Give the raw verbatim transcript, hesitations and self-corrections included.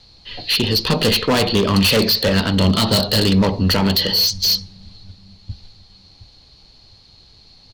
She has published widely on Shakespeare and on other early modern dramatists.